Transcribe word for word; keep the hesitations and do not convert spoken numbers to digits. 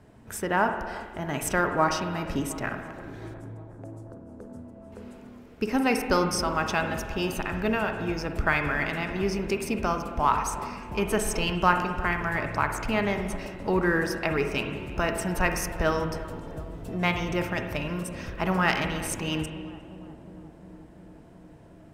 Mix it up, and I start washing my piece down. Because I spilled so much on this piece, I'm gonna use a primer, and I'm using Dixie Belle's Boss. It's a stain blocking primer. It blocks tannins, odors, everything. But since I've spilled many different things, I don't want any stains.